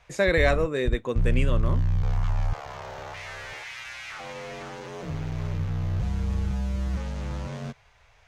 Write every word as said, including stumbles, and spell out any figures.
Es agregado de de contenido, ¿no?